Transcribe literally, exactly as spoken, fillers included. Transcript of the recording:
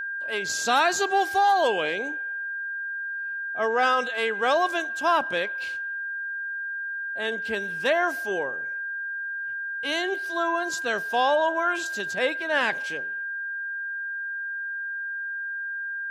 a sizable following around a relevant topic and can therefore influence their followers to take an action.